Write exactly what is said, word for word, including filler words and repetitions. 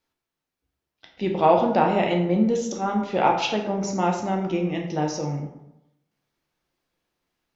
Wir brauchen daher einen Mindestrahmen für Abschreckungsmaßnahmen gegen Entlassungen.